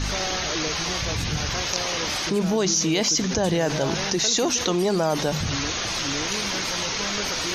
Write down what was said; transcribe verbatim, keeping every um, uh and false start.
Не бойся, я всегда рядом. Ты все, что мне надо.